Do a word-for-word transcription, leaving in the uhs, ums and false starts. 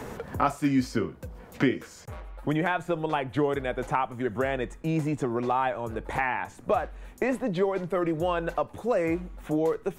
I'll see you soon. Peace. When you have someone like Jordan at the top of your brand, it's easy to rely on the past. But is the Jordan thirty-one a play for the